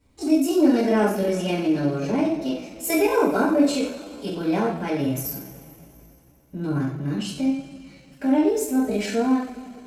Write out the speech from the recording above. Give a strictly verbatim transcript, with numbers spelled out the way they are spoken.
День он играл с друзьями на лужайке, собирал бабочек и гулял по лесу. Но однажды в королевство пришла